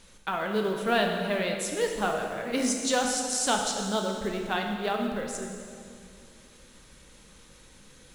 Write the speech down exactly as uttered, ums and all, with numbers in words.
Our little friend, Harriet Smith, however, is just such another pretty kind of young person.